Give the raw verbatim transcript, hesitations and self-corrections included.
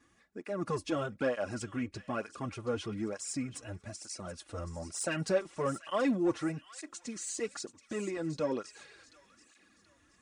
The chemicals giant Bayer has agreed to buy the controversial U S seeds and pesticides firm Monsanto for an eye-watering sixty-six billion dollars.